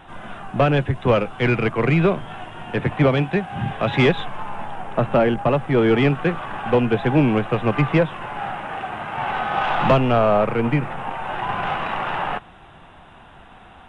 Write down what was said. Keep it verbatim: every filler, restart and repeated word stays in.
Van a efectuar el recorrido, efectivamente, así es, hasta el Palacio de Oriente, donde, según nuestras noticias, van a rendir